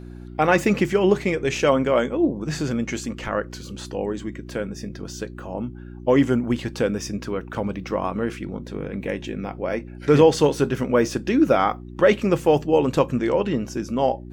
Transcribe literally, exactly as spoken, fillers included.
And I think if you're looking at this show and going, oh, this is an interesting character, some stories, we could turn this into a sitcom, or even we could turn this into a comedy drama if you want to engage it in that way. There's all sorts of different ways to do that. Breaking the fourth wall and talking to the audience is not